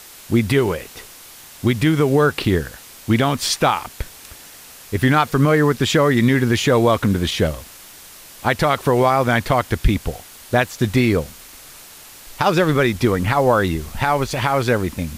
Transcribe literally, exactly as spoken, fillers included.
We do it. We do the work here. We don't stop. If you're not familiar with the show or you're new to the show, welcome to the show. I talk for a while, then I talk to people. That's the deal. How's everybody doing? How are you? How's how's everything?